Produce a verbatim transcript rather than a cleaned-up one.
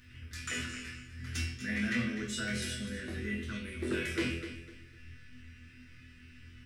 Man, I don't know which size this one is. They didn't tell me exactly.